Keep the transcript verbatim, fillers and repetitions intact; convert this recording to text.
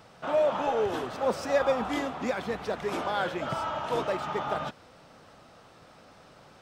Todos, você é bem-vindo. E a gente já tem imagens, toda a expectativa.